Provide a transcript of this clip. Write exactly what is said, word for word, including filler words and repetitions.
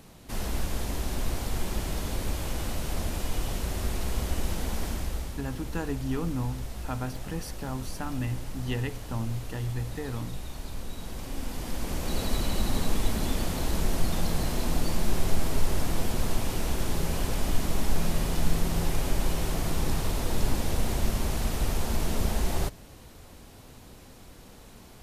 La tuta regiono havas preskaŭ same dialekton kaj veteron.